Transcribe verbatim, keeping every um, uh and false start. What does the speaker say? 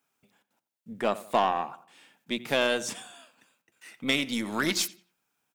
guffaw because made you reach